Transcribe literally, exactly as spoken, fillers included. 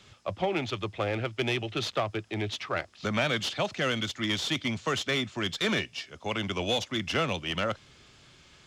Opponents of the plan have been able to stop it in its tracks. The managed healthcare industry is seeking first aid for its image. According to the Wall Street Journal, the American...